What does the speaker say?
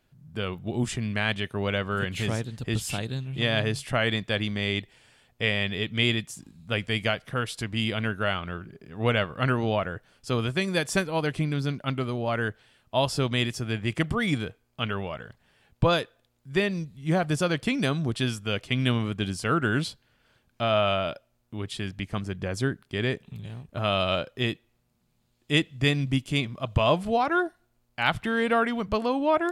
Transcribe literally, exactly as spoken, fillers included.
the ocean magic or whatever, the and trident his, of his Poseidon or something? Yeah, his trident that he made, and it made it like they got cursed to be underground or whatever, underwater. So the thing that sent all their kingdoms in, under the water also made it so that they could breathe underwater. But then you have this other kingdom, which is the kingdom of the deserters, uh, which is becomes a desert. Get it? Yeah. Uh, it it then became above water after it already went below water.